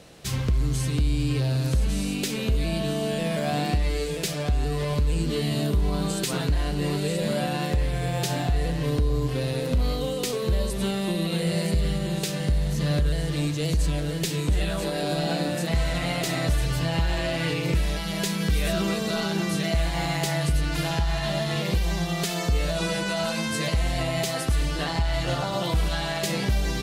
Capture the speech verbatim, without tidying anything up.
You see us, we do it right. You only live once, why not live it right? Move it, let's do it. Tell the D J, tell the D J, we're gonna dance tonight. Yeah, we're gonna dance tonight. Yeah, we're gonna dance tonight. Oh.